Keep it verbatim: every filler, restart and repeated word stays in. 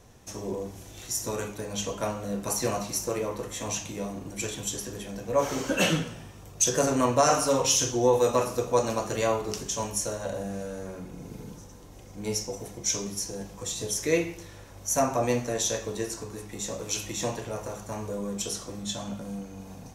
Historyk, tutaj nasz lokalny pasjonat historii, autor książki o wrześniu tysiąc dziewięćset trzydziestego dziewiątego roku, przekazał nam bardzo szczegółowe, bardzo dokładne materiały dotyczące e, miejsc pochówku przy ulicy Kościerskiej. Sam pamięta jeszcze jako dziecko, gdy w pięćdziesiątych latach tam były przez Chojniczan